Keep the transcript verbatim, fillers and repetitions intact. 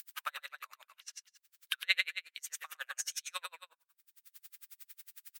my economist. Today, it's the founder and C E O